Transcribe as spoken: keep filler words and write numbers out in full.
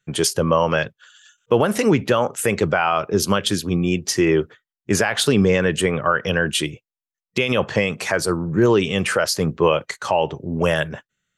in just a moment. But one thing we don't think about as much as we need to is actually managing our energy. Daniel Pink has a really interesting book called When.